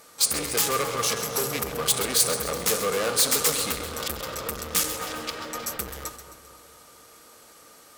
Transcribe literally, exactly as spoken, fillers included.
Στείλτε τώρα προσωπικό μήνυμα στο Instagram για δωρεάν συμμετοχή.